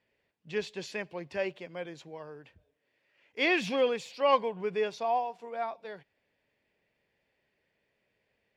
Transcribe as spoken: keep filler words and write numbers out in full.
just to simply take Him at His word. Israel has struggled with this all throughout their